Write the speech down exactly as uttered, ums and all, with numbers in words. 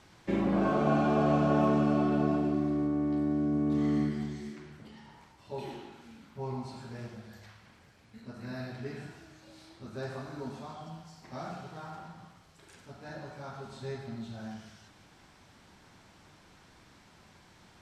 God, hoor onze gebeden. Dat wij het licht dat wij van u ontvangen, uitdragen, dat wij elkaar tot zegen zijn.